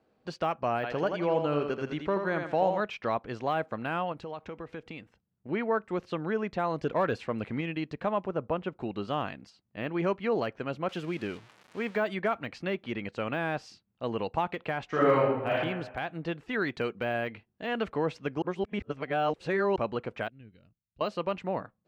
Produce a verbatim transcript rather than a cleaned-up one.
to stop by to let you all know that the Deprogram Fall Merch Drop is live from now until October fifteenth. We worked with some really talented artists from the community to come up with a bunch of cool designs, and we hope you'll like them as much as we do. We've got Ugopnik Snake eating its own ass, a little pocket Castro, Hakeem's patented Theory tote bag, and of course the Global Republic of Chattanooga, plus a bunch more.